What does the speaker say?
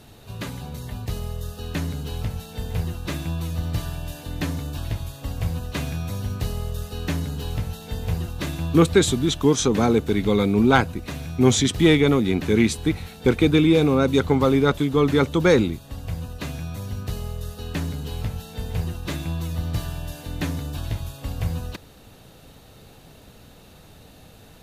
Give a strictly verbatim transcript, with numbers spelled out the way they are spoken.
Lo stesso discorso vale per i gol annullati. Non si spiegano gli interisti perché D'Elia non abbia convalidato il gol di Altobelli.